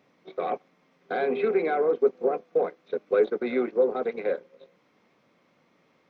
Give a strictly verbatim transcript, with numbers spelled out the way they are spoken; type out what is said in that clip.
Stop. And shooting arrows with blunt points in place of the usual hunting heads.